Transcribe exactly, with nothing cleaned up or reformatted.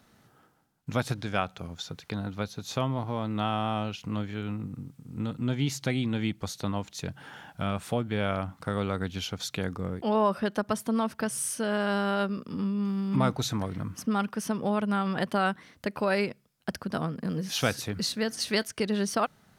двадцять дев'ятого, все-таки не двадцять сьомого, на нові, новій, старій, новій постановці «Фобія» Кароля Раджішевського. Ох, это постановка с... Маркусом Орном. С Маркусом Орном. Это такой... Откуда он? он из Швеции. Швед, шведский режиссер.